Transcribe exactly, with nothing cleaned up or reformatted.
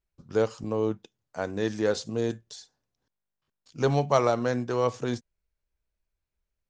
Blerknoot, Anelia Smith, le mo palamente wa Free